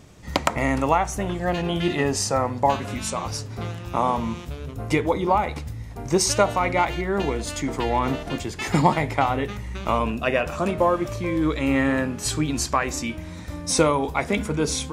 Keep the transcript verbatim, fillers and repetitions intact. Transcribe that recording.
And the last thing you're going to need is some barbecue sauce. Um, get what you like. This stuff I got here was two for one, which is why I got it. Um, I got honey barbecue and sweet and spicy. So I think for this